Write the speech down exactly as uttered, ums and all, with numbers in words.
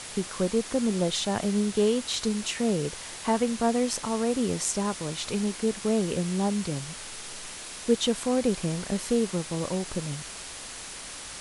He quitted the militia and engaged in trade, having brothers already established in a good way in London, which afforded him a favourable opening.